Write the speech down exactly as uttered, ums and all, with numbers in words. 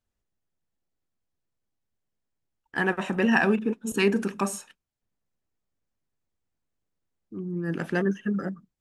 انا بحب لها قوي فيلم سيدة القصر، من الافلام الحلوه أوي.